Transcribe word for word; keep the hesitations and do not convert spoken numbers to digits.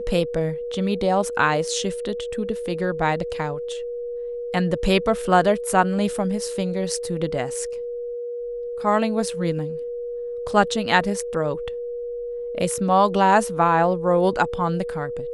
paper, Jimmie Dale's eyes shifted to the figure by the couch, and the paper fluttered suddenly from his fingers to the desk. Carling was reeling, clutching at his throat. A small glass vial rolled upon the carpet.